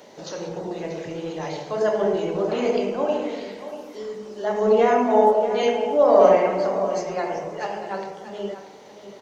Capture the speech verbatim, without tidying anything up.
di pubblica di fedeltà. Cosa vuol dire? Vuol dire che noi lavoriamo nel cuore, non so come spiegare,